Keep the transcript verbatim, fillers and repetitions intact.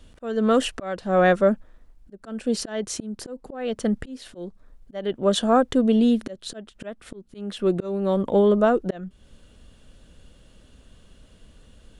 For the most part, however, the countryside seemed so quiet and peaceful that it was hard to believe that such dreadful things were going on all about them.